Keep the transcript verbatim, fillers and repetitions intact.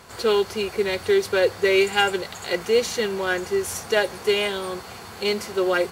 Total T connectors, but they have an addition one to step down into the white